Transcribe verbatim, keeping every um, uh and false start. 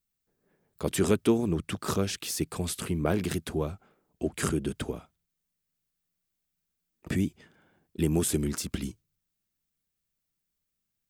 Quand tu retournes au tout croche qui s'est construit malgré toi, au creux de toi. Puis, les mots se multiplient.